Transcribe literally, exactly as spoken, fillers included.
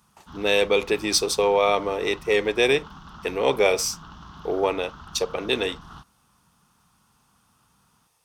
nayaɓal tati so sowama e temedere e nogas wona capanɗe nayi.